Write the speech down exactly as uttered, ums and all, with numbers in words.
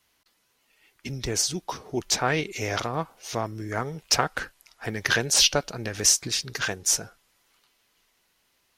In der Sukhothai-Ära war Muang Tak eine Grenzstadt an der westlichen Grenze.